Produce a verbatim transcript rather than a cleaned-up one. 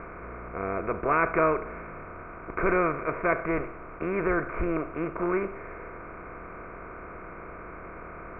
Uh, the blackout could have affected either team equally.